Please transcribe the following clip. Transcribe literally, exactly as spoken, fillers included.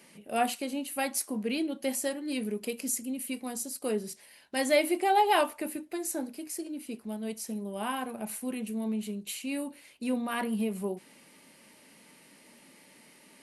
Eu acho que a gente vai descobrir no terceiro livro o que que significam essas coisas. Mas aí fica legal, porque eu fico pensando, o que que significa uma noite sem luar, a fúria de um homem gentil e o mar em revolta?